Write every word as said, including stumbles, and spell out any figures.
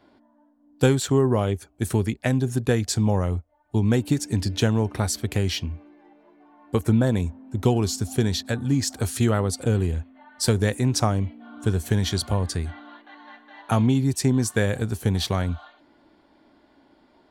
Those who arrive before the end of the day tomorrow will make it into general classification. But for many, the goal is to finish at least a few hours earlier, so they're in time for the finishers party. Our media team is there at the finish line.